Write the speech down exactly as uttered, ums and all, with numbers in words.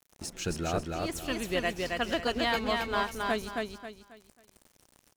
Sprzed lat. Jest czym wybierać. Każdego dnia można chodzić.